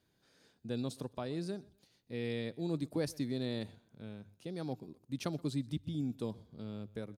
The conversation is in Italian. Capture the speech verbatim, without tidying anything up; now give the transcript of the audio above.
del nostro paese. E uno di questi viene, eh, chiamiamo, diciamo così, dipinto eh, per